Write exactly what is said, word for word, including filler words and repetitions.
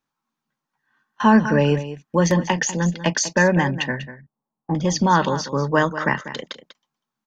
Hargrave was an excellent experimenter, and his models were well crafted.